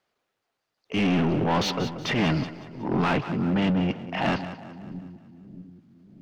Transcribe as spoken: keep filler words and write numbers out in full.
It was a tent like many at